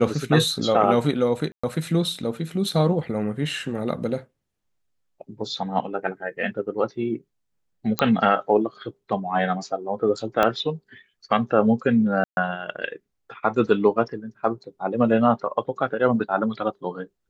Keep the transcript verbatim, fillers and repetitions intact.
لو في بس في فلوس، ناس لو لو في فعلا. لو في لو في فلوس لو في فلوس هروح، لو مفيش ما لا بلا. بص انا هقول لك على حاجه. انت دلوقتي ممكن اقول لك خطه معينه. مثلا لو انت دخلت ألسن، فانت ممكن آه، تحدد اللغات اللي انت حابب تتعلمها، لان انا اتوقع تقريبا بيتعلموا ثلاث لغات.